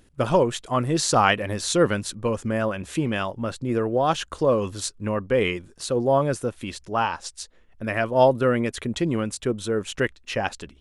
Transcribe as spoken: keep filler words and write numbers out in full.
The host, on his side, and his servants, both male and female, must neither wash clothes nor bathe, so long as the feast lasts, and they have all during its continuance to observe strict chastity.